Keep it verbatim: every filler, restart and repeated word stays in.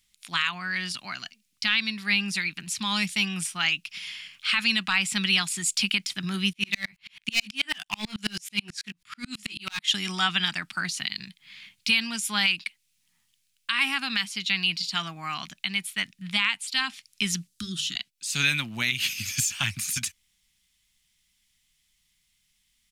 flowers or like diamond rings or even smaller things like having to buy somebody else's ticket to the movie theater. The idea that all of those things could prove that you actually love another person. Dan was like, I have a message I need to tell the world, and it's that that stuff is bullshit. So then the way he decides to